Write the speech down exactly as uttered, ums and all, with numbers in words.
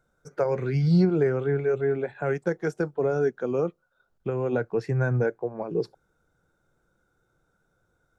Está horrible, horrible, horrible. Ahorita que es temporada de calor, luego la cocina anda como a los